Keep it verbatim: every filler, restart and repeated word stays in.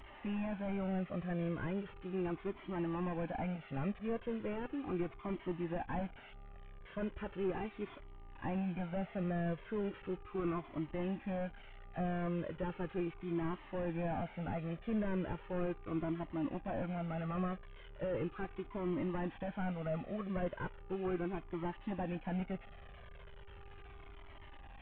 sehr, sehr jung ins Unternehmen eingestiegen. Ganz witzig, meine Mama wollte eigentlich Landwirtin werden und jetzt kommt so diese alt, schon patriarchisch eingesessene Führungsstruktur noch und denke, ähm, dass natürlich die Nachfolge aus den eigenen Kindern erfolgt und dann hat mein Opa irgendwann meine Mama äh, im Praktikum in Weinstefan oder im Odenwald abgeholt und hat gesagt, hier bei den Karnickels